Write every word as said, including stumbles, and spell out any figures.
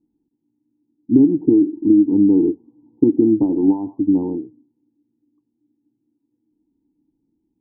Ned and Kate leave unnoticed, stricken by the loss of Melanie.